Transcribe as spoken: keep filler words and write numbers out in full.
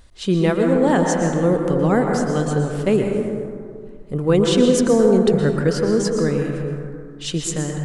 She nevertheless had learnt the lark's lesson of faith, and when she was going into her chrysalis grave, she said,